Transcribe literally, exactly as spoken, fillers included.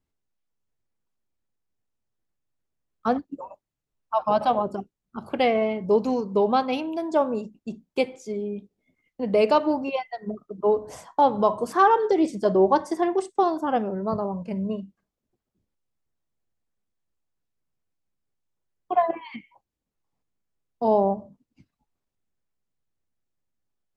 아니, 아, 맞아, 맞아. 아, 그래. 너도 너만의 힘든 점이 있, 있겠지. 근데 내가 보기에는 막 너, 아, 막 사람들이 진짜 너같이 살고 싶어 하는 사람이 얼마나 많겠니? 그래. 어.